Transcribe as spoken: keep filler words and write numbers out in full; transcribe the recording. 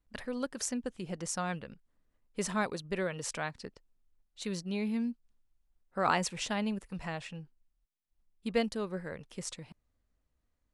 But her look of sympathy had disarmed him. His heart was bitter and distracted. She was near him. Her eyes were shining with compassion. He bent over her and kissed her hand.